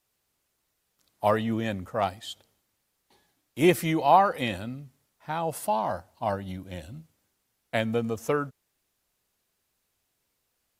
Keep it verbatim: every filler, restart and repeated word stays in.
Are you in Christ? If you are in, how far are you in? And then the third